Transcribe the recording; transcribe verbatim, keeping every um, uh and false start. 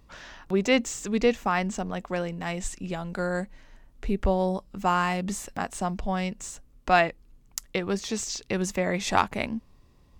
We did we did find some like really nice younger people vibes at some points, but it was just it was very shocking.